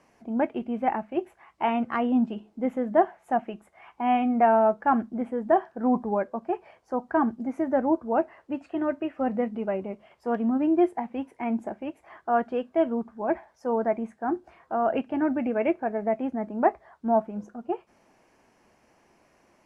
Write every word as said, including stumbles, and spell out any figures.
but it is a affix, and ing, this is the suffix, and uh, come, this is the root word. Okay, so come, this is the root word which cannot be further divided. So removing this affix and suffix, uh, take the root word, so that is come, uh, it cannot be divided further, that is nothing but morphemes. Okay.